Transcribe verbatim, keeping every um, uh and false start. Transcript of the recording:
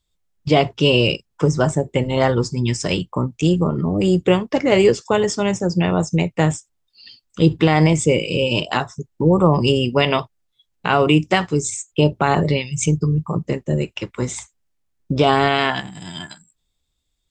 ya que pues vas a tener a los niños ahí contigo, ¿no? Y pregúntale a Dios cuáles son esas nuevas metas y planes eh, eh, a futuro. Y bueno, ahorita pues qué padre, me siento muy contenta de que pues ya